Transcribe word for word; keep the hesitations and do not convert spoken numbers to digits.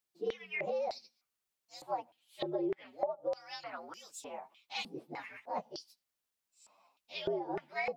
shaving your head. It's like somebody who can walk going around in a wheelchair. It's not right. Anyway, I'm glad